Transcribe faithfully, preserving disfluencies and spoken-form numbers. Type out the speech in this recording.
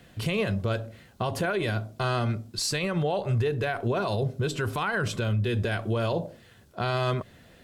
can. But I'll tell you, um, Sam Walton did that well. Mister Firestone did that well. Um,